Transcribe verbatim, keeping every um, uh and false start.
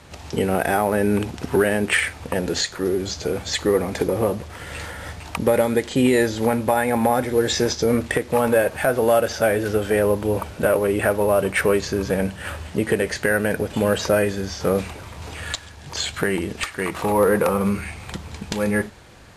you know, Allen wrench and the screws to screw it onto the hub. But um, the key is when buying a modular system, pick one that has a lot of sizes available. That way you have a lot of choices and you can experiment with more sizes. So it's pretty straightforward. Um, when you're